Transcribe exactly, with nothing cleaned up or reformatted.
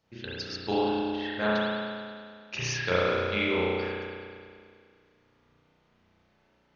Evans was born in Japan, Kisco, New York.